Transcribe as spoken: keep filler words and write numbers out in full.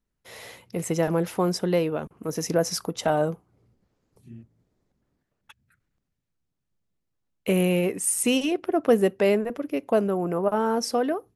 Él se llama Alfonso Leiva, no sé si lo has escuchado. Eh, sí, pero pues depende porque cuando uno va solo,